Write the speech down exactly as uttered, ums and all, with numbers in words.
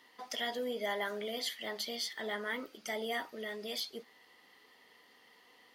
Traduïda a l'anglès, francès, alemany, italià, holandès i portuguès.